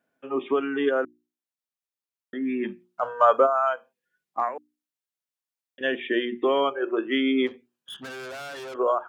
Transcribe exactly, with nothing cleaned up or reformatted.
نصلي عليه. أما بعد، أعوذ من الشيطان الرجيم. بسم الله الرحمن